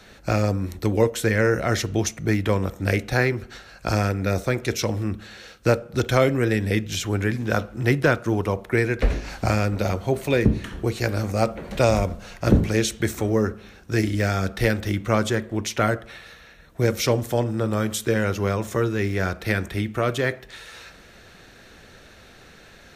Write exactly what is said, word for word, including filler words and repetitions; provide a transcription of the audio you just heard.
Um, the works there are supposed to be done at night time, and I think it's something that the town really needs. We really that, need that road upgraded, and uh, hopefully we can have that um, in place before the uh, T N T project would start. We have some funding announced there as well for the uh, T N T project.